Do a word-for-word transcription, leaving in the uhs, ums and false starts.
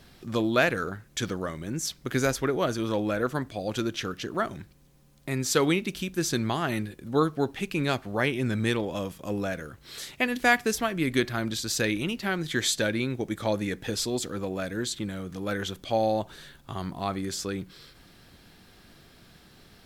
the letter to the Romans, because that's what it was. It was a letter from Paul to the church at Rome. And so we need to keep this in mind. We're we're picking up right in the middle of a letter. And in fact, this might be a good time just to say, anytime that you're studying what we call the epistles or the letters, you know, the letters of Paul, um, obviously,